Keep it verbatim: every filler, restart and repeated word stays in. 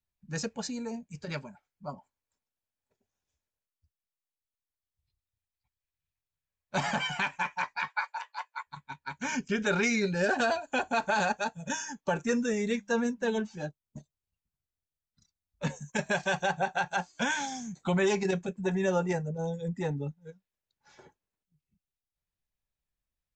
De ser posible, historias buenas. Vamos. Qué terrible, ¿eh? Partiendo directamente a golpear. Comedia que después te termina doliendo, no entiendo.